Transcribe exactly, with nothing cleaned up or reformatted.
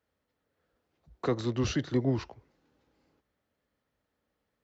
как задушить лягушку